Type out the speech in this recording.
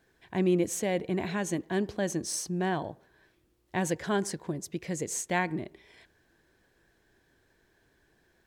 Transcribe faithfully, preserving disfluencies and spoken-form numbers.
I mean, it said, and it has an unpleasant smell as a consequence because it's stagnant.